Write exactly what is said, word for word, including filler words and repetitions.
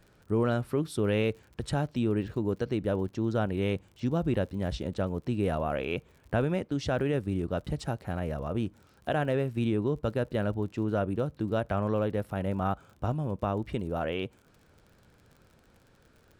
Roland Fruit ဆိုတဲ့တခြား theory တစ်ခုကိုတက်တည်ပြဖို့ကြိုးစားနေတဲ့ယူဘဗေဒပညာရှင်အကြောင်းကိုသိခဲ့ရပါတယ်။ဒါပေမဲ့သူရှာတွေ့တဲ့ဗီဒီယိုကဖျက်ချခံလိုက်ရပါပြီ။အဲ့ဒါနဲ့ပဲဗီဒီယိုကို backup ပြန်လုပ်ဖို့ကြိုးစားပြီးတော့သူက download လုပ်လိုက်တဲ့ file ထဲမှာဘာမှမပါဘူးဖြစ်နေပါတယ်။